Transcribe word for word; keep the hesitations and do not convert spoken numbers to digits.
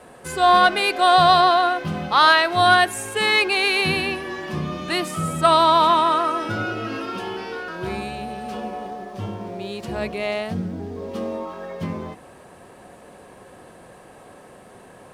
Saw me go, I was singing this song. We'll meet again